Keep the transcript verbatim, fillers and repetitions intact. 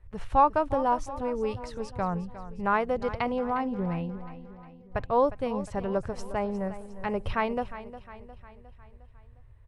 The fog of the last three weeks was gone, neither did any rhyme remain, but all things had a look of sameness and a kind of